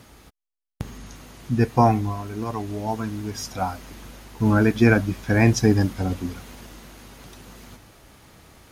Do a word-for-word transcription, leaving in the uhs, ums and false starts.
Depongono le loro uova in due strati, con una leggera differenza di temperatura.